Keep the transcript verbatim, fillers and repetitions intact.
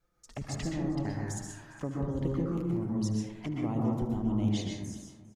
external attacks from political reformers and rival denominations.